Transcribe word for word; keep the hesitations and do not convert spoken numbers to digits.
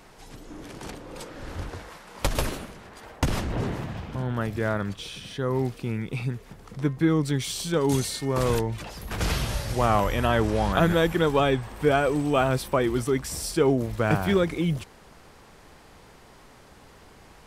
Oh my god, I'm choking. The builds are so slow. Wow, and I won. I'm not gonna lie, that last fight was like so bad. I feel like a